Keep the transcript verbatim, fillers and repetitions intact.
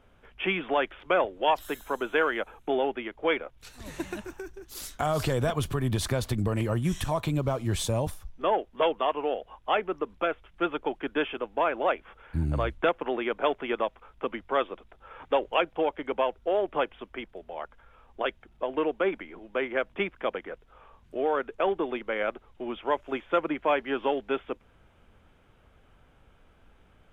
cheese-like smell wafting from his area below the equator. Okay, that was pretty disgusting, Bernie. Are you talking about yourself? No, no, not at all. I'm in the best physical condition of my life, mm. and I definitely am healthy enough to be president. No, I'm talking about all types of people, Mark, like a little baby who may have teeth coming in, or an elderly man who is roughly seventy-five years old this September.